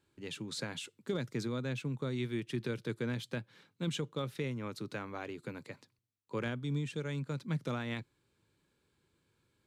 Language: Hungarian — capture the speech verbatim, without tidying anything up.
Egyes úszás. Következő adásunkkal jövő csütörtökön este, nem sokkal fél nyolc után várjuk Önöket. Korábbi műsorainkat megtalálják